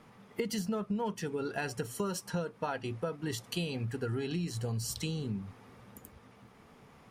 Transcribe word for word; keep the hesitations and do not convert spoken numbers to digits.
It is not notable as the first third-party published game to the released on Steam.